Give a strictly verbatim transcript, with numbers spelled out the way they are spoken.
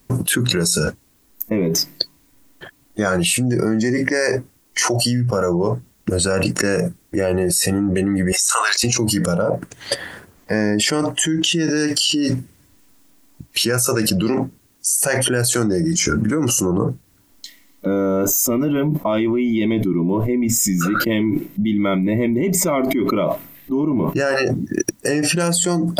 Türk lirası. Evet. Yani şimdi öncelikle çok iyi bir para bu. Özellikle yani senin benim gibi insanlar için çok iyi para. Ee, şu an Türkiye'deki piyasadaki durum stagflasyon diye geçiyor. Biliyor musun onu? Ee, sanırım ayvayı yeme durumu, hem işsizlik hem bilmem ne, hem de hepsi artıyor kral. Doğru mu? Yani enflasyon